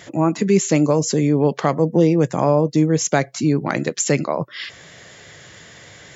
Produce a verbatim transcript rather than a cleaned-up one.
want to be single, so you will probably, with all due respect to you, wind up single.